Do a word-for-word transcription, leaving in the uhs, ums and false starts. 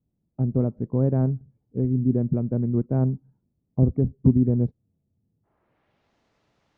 antolatzeko eran, egin diren planteamenduetan, aurkeztu diren